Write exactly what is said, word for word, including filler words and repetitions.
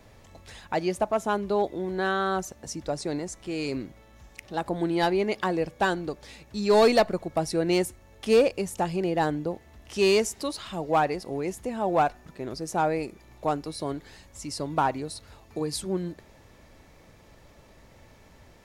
Allí está pasando unas situaciones que la comunidad viene alertando y hoy la preocupación es qué está generando que estos jaguares o este jaguar, porque no se sabe cuántos son, si son varios o es un